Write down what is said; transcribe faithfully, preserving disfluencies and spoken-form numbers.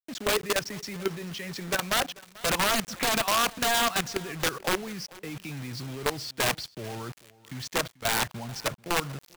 way the S E C move didn't change things that much, but Hawaii kind of off now, and so they're, they're always taking these little steps forward, two steps back, one step forward.